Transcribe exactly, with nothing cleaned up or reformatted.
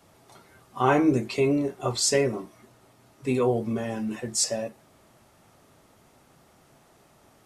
"I'm the King of Salem," the old man had said.